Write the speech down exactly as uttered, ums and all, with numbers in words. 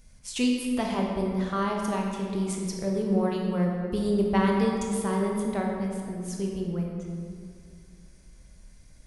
Streets that had been hives of activity since early morning were being abandoned to silence and darkness and the sweeping wind.